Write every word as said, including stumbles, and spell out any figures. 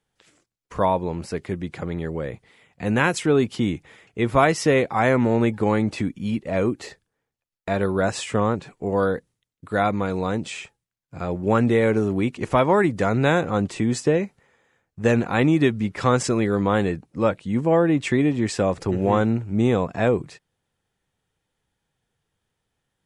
problems that could be coming your way. And that's really key. If I say I am only going to eat out at a restaurant or grab my lunch uh, one day out of the week, if I've already done that on Tuesday, then I need to be constantly reminded, look, you've already treated yourself to mm-hmm. one meal out.